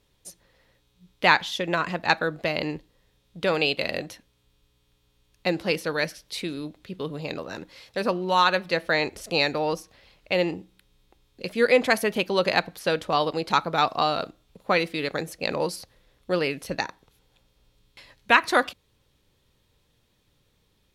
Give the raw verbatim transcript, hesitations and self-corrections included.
that should not have ever been donated and place a risk to people who handle them. There's a lot of different scandals. And if you're interested, take a look at episode twelve, and we talk about uh, quite a few different scandals related to that. Back to our